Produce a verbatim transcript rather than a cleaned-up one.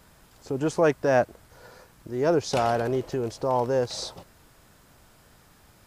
So just like that, the other side, I need to install this